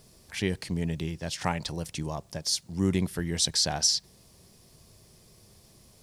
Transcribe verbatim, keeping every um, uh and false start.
actually a community that's trying to lift you up, that's rooting for your success.